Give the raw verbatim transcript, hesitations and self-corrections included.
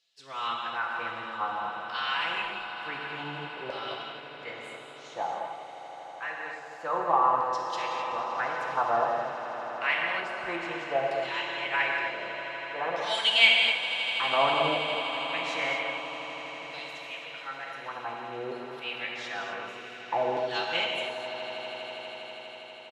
What's wrong about Family Karma? I freaking love this show. I was so wrong to judge a book by its cover. I know it's preaching today to that, yet I do. But I'm owning it. I'm owning it. My shit. Because Family Karma is one of my new favorite shows. I love it.